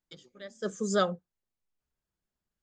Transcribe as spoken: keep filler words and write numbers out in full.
por essa fusão.